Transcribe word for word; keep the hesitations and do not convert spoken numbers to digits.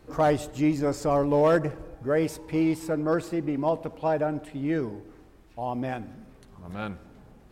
Christ Jesus our Lord, grace, peace, and mercy be multiplied unto you. Amen. Amen.